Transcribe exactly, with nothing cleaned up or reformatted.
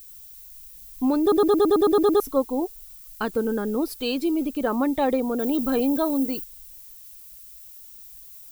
ముందు తీసుకోకు. అతను నన్ను స్టేజి మీదికి రమ్మంటాడేమోనని భయంగా ఉంది.